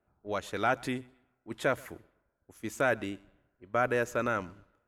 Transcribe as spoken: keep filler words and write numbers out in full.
uasherati, uchafu, ufisadi, ibada ya sanamu,